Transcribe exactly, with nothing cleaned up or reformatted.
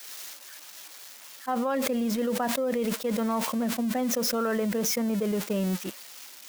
A volte gli sviluppatori richiedono come compenso solo le impressioni degli utenti.